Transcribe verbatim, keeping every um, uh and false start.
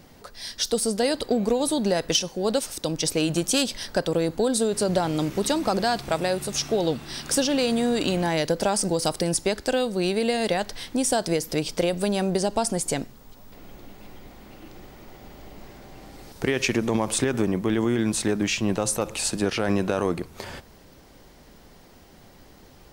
что создает угрозу для пешеходов, в том числе и детей, которые пользуются данным путем, когда отправляются в школу. К сожалению, и на этот раз госавтоинспекторы выявили ряд несоответствий требованиям безопасности. При очередном обследовании были выявлены следующие недостатки содержания дороги.